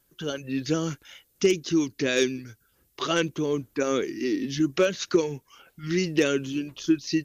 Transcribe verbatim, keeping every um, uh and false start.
en disant take your time, prends ton temps. Et je pense qu'on vit dans une société